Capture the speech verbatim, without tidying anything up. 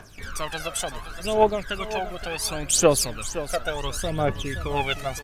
cały czas do przodu. Załogą tego czołgu to są trzy osoby. K T Eurosomak i kołowy transport.